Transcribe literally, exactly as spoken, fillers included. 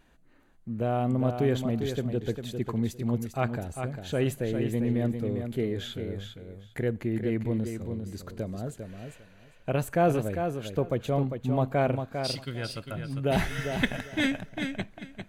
Da, numai tu ești mai deștept de tot, știi cum îi stimuți acasă. Și aici e evenimentul cheie și cred că e idee bună să discutăm azi. Рассказывай, что почем, Макар. Și cu viața ta. Da, da.